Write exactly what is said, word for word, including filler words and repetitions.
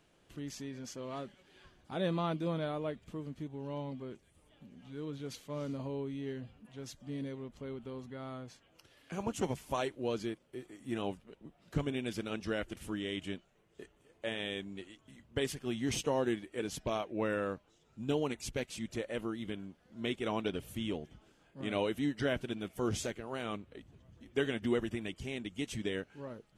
preseason. So I, I didn't mind doing that. I like proving people wrong, but it was just fun the whole year, just being able to play with those guys. How much of a fight was it, you know, coming in as an undrafted free agent, and basically you're started at a spot where no one expects you to ever even make it onto the field. Right. You know, if you're drafted in the first, second round, they're going to do everything they can to get you there. Right.